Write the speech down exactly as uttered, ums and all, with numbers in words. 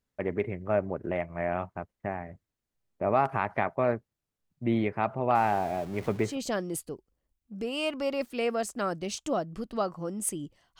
กว่าจะไปถึงก็หมดแรงแล้วครับใช่แต่ว่าขากลับก็ดีครับเพราะว่ามีคนไป ವಿಶೇಷ ಅನ್ನಿಸ್ತು. ಬೇರ್ ಬೇರೆ ಫ್ಲೇವರ್ಸ್‌ನ ಅದೆಷ್ಟು ಅದ್ಭುತವಾಗ್ ಹೊಂದ್ಸಿ